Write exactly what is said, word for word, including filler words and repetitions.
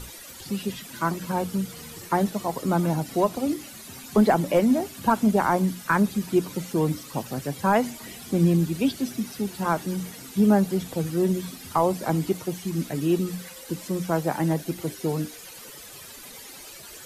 psychische Krankheiten einfach auch immer mehr hervorbringt. Und am Ende packen wir einen Antidepressionskoffer. Das heißt, wir nehmen die wichtigsten Zutaten, die man sich persönlich aus einem depressiven Erleben bzw. einer Depression